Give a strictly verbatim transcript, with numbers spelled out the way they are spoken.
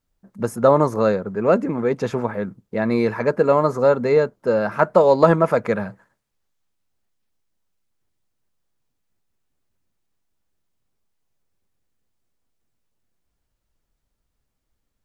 بس ده وانا صغير، دلوقتي ما بقيتش اشوفه حلو. يعني الحاجات اللي وانا صغير ديت آه، حتى والله ما فاكرها.